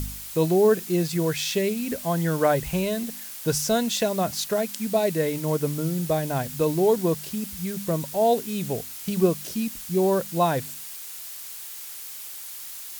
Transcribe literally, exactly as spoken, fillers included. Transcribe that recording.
The Lord is your shade on your right hand. The sun shall not strike you by day, nor the moon by night. The Lord will keep you from all evil. He will keep your life.